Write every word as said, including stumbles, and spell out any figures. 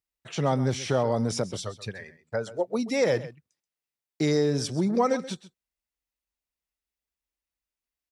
on this show, on this episode today, because what we did is we wanted to